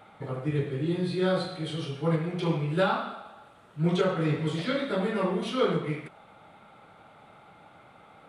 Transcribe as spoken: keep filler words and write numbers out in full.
Compartir experiencias, que eso supone mucha humildad, mucha predisposición y también orgullo de lo que